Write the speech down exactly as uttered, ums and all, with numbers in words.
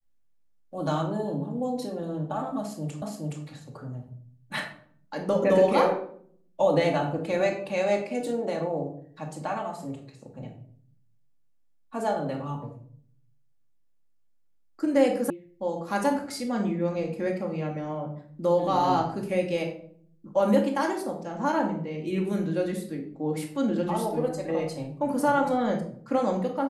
어, 나는 한 번쯤은 따라갔으면 좋았으면 좋겠어, 그날. 아, 너, 그러니까 그 너가? 계획, 어, 내가 그 계획, 계획해준 대로 같이 따라갔으면 좋겠어, 그냥. 하자는 대로 하고. 근데 그 사- 어, 가장 극심한 유형의 계획형이라면 응, 너가 응. 그 계획에 완벽히 따를 순 없잖아. 사람인데 일 분 늦어질 수도 있고 십 분 늦어질 아, 뭐, 수도 그렇지, 있는데 그렇지. 그럼 그 그렇지, 사람은 그렇지. 그런 엄격한